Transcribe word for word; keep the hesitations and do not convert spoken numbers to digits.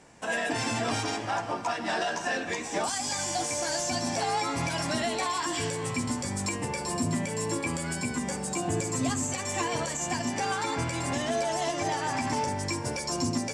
Acompáñala al servicio. Bailando salsa con Carmela. Ya se acaba esta cantinela.